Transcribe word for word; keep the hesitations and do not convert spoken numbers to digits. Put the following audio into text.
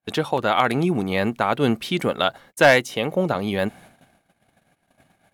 之后的二零一五年，达顿批准了在前工党议员